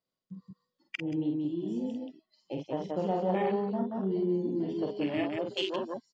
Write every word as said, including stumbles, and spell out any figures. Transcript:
emitir, estás colaborando con nuestro primer objetivo,